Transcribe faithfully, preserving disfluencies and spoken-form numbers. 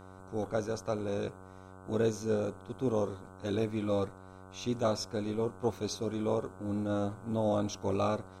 Cu ocazia asta le urez tuturor elevilor și dascălilor, profesorilor un nou an școlar